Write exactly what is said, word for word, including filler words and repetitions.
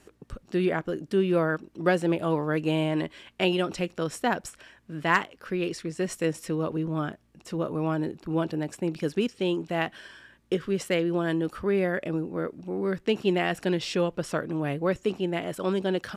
do your do your resume over again, and you don't take those steps, that creates resistance to what we want, to what we want to want the next thing, because we think that if we say we want a new career and we, we're we're thinking that it's going to show up a certain way, we're thinking that it's only going to